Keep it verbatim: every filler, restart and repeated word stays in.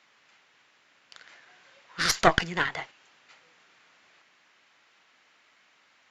Жестоко не надо.